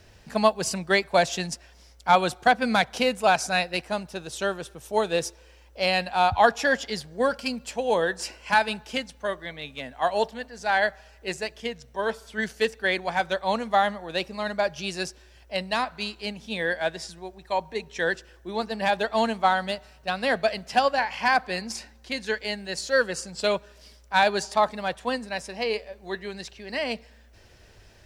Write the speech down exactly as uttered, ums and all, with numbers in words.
come up with some great questions. I was prepping my kids last night. They come to the service before this, and uh, our church is working towards having kids programming again. Our ultimate desire is that kids birth through fifth grade will have their own environment where they can learn about Jesus and not be in here. Uh, this is what we call big church. We want them to have their own environment down there. But until that happens, kids are in this service. And so I was talking to my twins, and I said, hey, we're doing this Q and A.